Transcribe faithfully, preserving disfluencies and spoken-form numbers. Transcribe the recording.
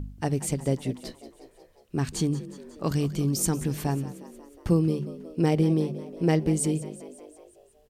avec celle d'adulte. Martine aurait été une simple femme, paumée, mal aimée, mal baisée.